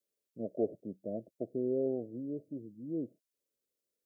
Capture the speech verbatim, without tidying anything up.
não curti tanto, porque eu vi esses dias